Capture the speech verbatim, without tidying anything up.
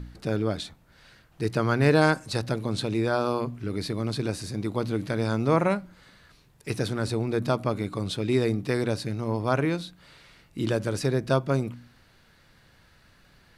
Está del Valle. De esta manera ya están consolidados lo que se conoce las sesenta y cuatro hectáreas de Andorra. Esta es una segunda etapa que consolida e integra esos nuevos barrios. Y la tercera etapa